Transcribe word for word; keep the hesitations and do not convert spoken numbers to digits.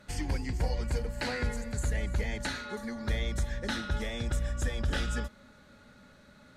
You when you fall into the flames, it's the same games with new names and new games, same pains and